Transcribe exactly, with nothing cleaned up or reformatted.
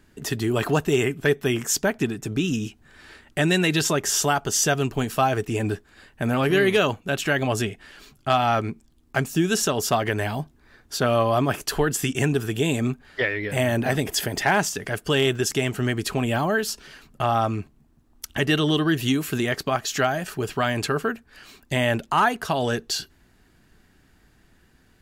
to do, like what they that they expected it to be, and then they just like slap a seven point five at the end, and they're like, there you go, that's Dragon Ball Z. Um, I'm through the Cell Saga now, so I'm like towards the end of the game. Yeah, you're good. And I think it's fantastic. I've played this game for maybe twenty hours. Um, I did a little review for the Xbox Drive with Ryan Turford, and I call it